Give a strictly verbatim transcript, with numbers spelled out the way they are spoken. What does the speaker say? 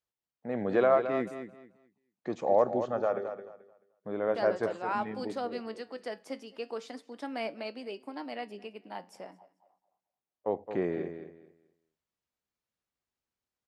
नहीं मुझे लगा कि कुछ और पूछना चाह रहे हो। मुझे लगा शायद चलो चलो आप पूछो अभी मुझे कुछ अच्छे जीके क्वेश्चंस पूछो, मैं मैं भी देखूं ना मेरा जीके कितना अच्छा है। ओके